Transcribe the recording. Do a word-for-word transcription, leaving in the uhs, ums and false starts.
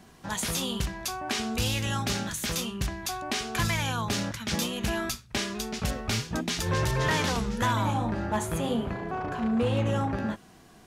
Mastin, chameleon, mastin, chameleon, chameleon. I don't know, mastin, chameleon.